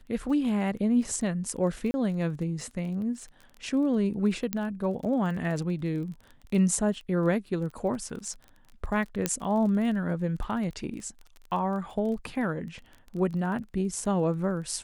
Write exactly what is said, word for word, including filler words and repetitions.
If we had any sense or feeling of these things, surely we should not go on as we do, in such irregular courses, practice all manner of impieties. Our whole carriage would not be so averse